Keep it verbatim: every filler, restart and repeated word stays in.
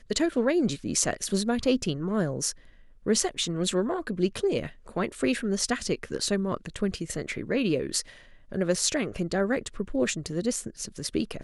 The total range of these sets was about eighteen miles. Reception was remarkably clear, quite free from the static that so marked the twentieth century radios, and of a strength in direct proportion to the distance of the speaker.